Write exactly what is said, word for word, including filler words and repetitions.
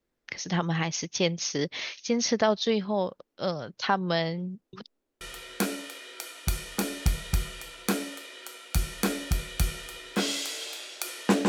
可是他们还是坚持，坚持到最后，呃，他们